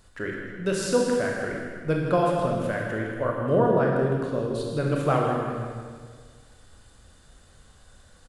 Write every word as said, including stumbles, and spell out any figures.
The silk factory, the golf club factory are more likely to close than the flour mill.